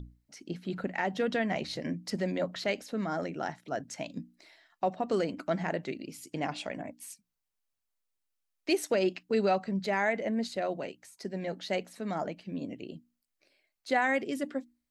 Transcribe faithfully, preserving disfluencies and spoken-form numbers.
if you could add your donation to the Milkshakes for Marley Lifeblood team. I'll pop a link on how to do this in our show notes. This week, we welcome Jared and Michelle Weeks to the Milkshakes for Marley community. Jared is a